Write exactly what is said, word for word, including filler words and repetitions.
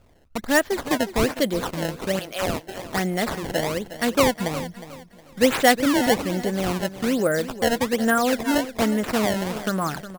A preface to the first edition of Jane Eyre, Unnecessary, I give none. This second edition demands a few words of his acknowledgement and miscellaneous remarks.